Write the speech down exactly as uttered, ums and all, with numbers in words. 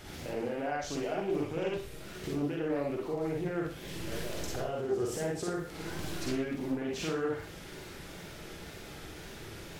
And then actually under the hood, a little bit around the corner here, uh, there's a sensor to make sure